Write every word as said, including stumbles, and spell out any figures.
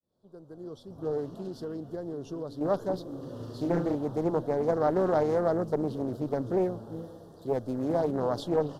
Han tenido ciclos de quince, veinte años de subas y bajas, sino que, que tenemos que agregar valor. Agregar valor también significa empleo, creatividad, innovación.